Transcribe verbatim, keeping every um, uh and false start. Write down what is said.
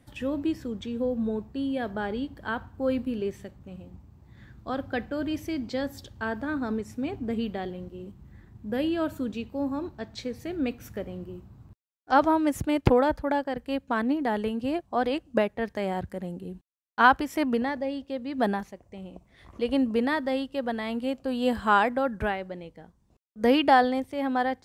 जो भी सूजी हो, मोटी या बारीक, आप कोई भी ले सकते हैं। और कटोरी से जस्ट आधा हम इसमें दही डालेंगे। दही और सूजी को हम अच्छे से मिक्स करेंगे। अब हम इसमें थोड़ा थोड़ा करके पानी डालेंगे और एक बैटर तैयार करेंगे। आप इसे बिना दही के भी बना सकते हैं, लेकिन बिना दही के बनाएंगे तो ये हार्ड और ड्राई बनेगा। दही डालने से हमारा